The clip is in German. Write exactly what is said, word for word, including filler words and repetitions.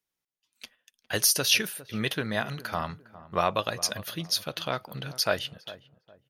Als das Schiff im Mittelmeer ankam, war bereits ein Friedensvertrag unterzeichnet.